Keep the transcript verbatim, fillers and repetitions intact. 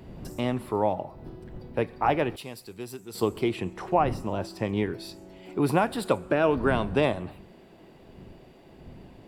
and for all. In fact, I got a chance to visit this location twice in the last ten years. It was not just a battleground then,